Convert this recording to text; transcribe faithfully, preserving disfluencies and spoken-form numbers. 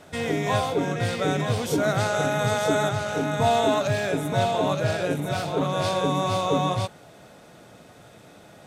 خونه بردوشم با اسم مادر زهرا